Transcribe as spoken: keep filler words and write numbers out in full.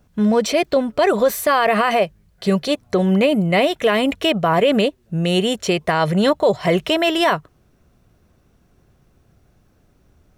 मुझे तुम पर गुस्सा आ रहा है क्योंकि तुमने नए क्लाइंट के बारे में मेरी चेतावनियों को हल्के में लिया।